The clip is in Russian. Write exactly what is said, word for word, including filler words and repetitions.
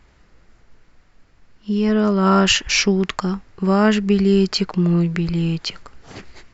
ералаш шутка ваш билетик мой билетик